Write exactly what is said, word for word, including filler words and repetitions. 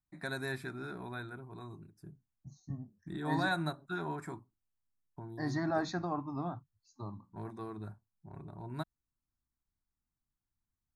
Ankara'da yaşadığı olayları falan anlatıyor. Bir olay Ece, anlattı, o çok komiğime Ece ile gitti. Ayşe de orada değil mi? İkisi de orada. Orada orada. Orada. Onlar